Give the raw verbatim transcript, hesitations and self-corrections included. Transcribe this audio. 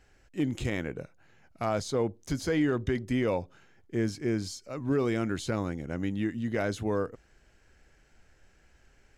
in Canada. Uh, so to say you're a big deal is is really underselling it. I mean, you you guys were